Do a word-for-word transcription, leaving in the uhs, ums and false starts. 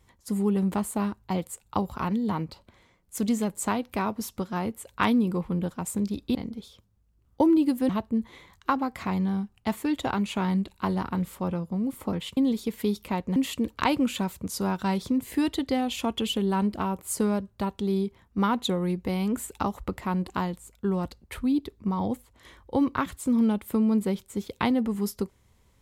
sowohl im Wasser als auch an Land. Zu dieser Zeit gab es bereits einige Hunderassen, die ähnlich um die Gewöhnung hatten, aber keine erfüllte anscheinend alle Anforderungen vollständig. Ähnliche Fähigkeiten, wünschten Eigenschaften zu erreichen, führte der schottische Landarzt Sir Dudley Marjoribanks, auch bekannt als Lord Tweedmouth, um achtzehnhundertfünfundsechzig eine bewusste